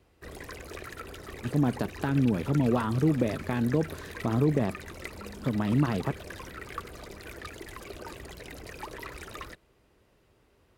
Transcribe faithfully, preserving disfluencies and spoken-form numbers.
เข้ามาจัดตั้งหน่วยเข้ามาวางรูปแบบการรบวางรูปแบบสมัยใหม่พัฒ